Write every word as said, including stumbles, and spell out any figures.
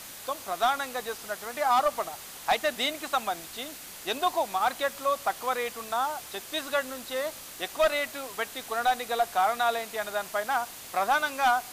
ప్రధానంగా చేస్తున్నటువంటి ఆరోపణ. అయితే దీనికి సంబంధించి ఎందుకు మార్కెట్లో తక్కువ రేటు ఉన్నా ఛత్తీస్గఢ్ నుంచే ఎక్కువ రేటు పెట్టి కొనడానికి గల కారణాలేంటి అనే దానిపైన ప్రధానంగా